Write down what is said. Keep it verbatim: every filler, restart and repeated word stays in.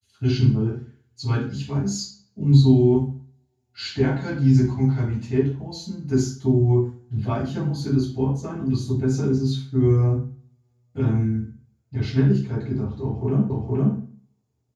frischen, weil soweit ich weiß, umso stärker diese Konkavität außen, desto weicher muss ja das Board sein und desto besser ist es für ähm, ja, Schnelligkeit gedacht auch, oder? Auch, oder?